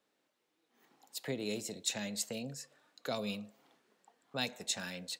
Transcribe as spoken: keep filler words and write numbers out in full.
It's pretty easy to change things. Go in, make the change